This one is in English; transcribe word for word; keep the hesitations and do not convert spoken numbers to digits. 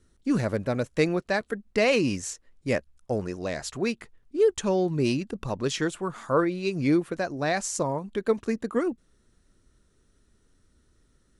You haven't done a thing with that for days. Yet only last week, you told me the publishers were hurrying you for that last song to complete the group.